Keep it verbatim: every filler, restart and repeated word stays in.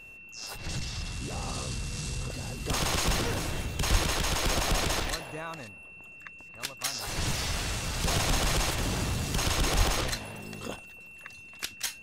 One down and hell if I know.